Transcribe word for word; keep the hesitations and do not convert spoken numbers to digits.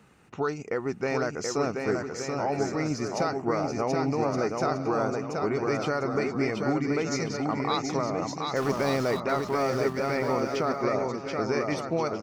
Pray everything Pray like a sun, like a sun. All Marines is top rods. I don't know them like top rods, but if they try to make me a booty mason, I'm ox clown. Everything like Doc Rods, everything on the chalk line. Because at this point,